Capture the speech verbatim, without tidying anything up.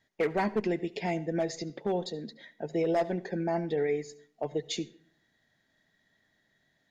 It rapidly became the most important of the eleven commanderies of the Chukotka.